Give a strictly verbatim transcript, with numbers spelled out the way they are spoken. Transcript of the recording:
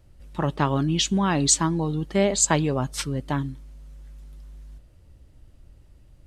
Protagonismoa izango dute saio batzuetan.